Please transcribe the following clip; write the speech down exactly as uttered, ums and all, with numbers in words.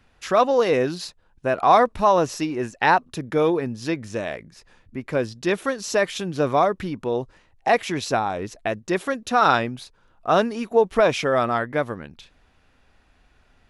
Trouble is that our policy is apt to go in zigzags because different sections of our people exercise at different times unequal pressure on our government.